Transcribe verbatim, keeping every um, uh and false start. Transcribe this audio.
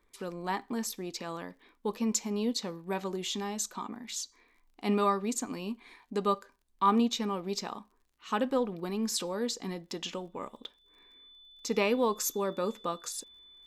relentless retailer will continue to revolutionize commerce. And more recently, the book Omnichannel Retail: How to Build Winning Stores in a Digital World. Today, we'll explore both books